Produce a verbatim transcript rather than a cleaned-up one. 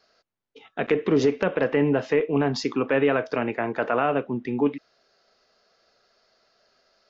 Aquest projecte pretén de fer una enciclopèdia electrònica en català de contingut lliure.